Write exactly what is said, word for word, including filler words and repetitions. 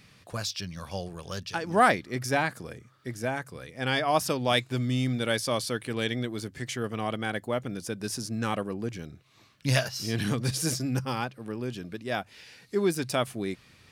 question your whole religion. I, right, exactly, exactly. And I also like the meme that I saw circulating that was a picture of an automatic weapon that said, "This is not a religion." Yes. You know, this is not a religion. But yeah, it was a tough week.